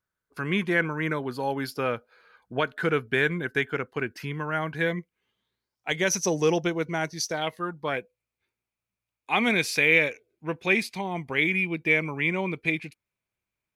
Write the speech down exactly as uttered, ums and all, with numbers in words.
for me, Dan Marino was always the what could have been if they could have put a team around him. I guess it's a little bit with Matthew Stafford, but I'm going to say it. Replace Tom Brady with Dan Marino, and the Patriots